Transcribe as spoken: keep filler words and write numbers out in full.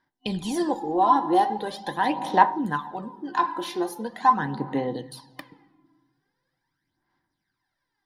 In diesem Rohr werden durch drei Klappen nach unten abgeschlossene Kammern gebildet.